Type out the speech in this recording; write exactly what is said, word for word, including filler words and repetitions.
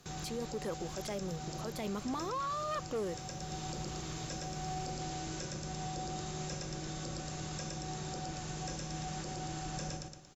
เชื่อกูเถอะกูเข้าใจมึงกูเข้าใจมากๆเลย